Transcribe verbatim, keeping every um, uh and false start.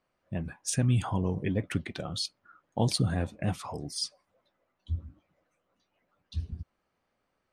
And semi-hollow electric guitars also have F-holes.